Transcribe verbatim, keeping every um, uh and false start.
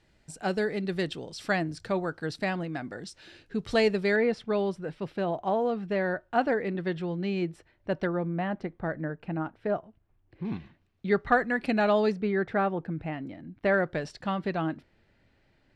Other individuals, friends, coworkers, family members, who play the various roles that fulfill all of their other individual needs that their romantic partner cannot fill. Hmm. Your partner cannot always be your travel companion, therapist, confidant,